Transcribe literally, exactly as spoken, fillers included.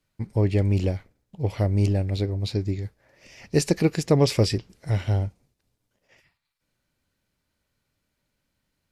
O Yamila. O Jamila, no sé cómo se diga. Esta creo que está más fácil. Ajá.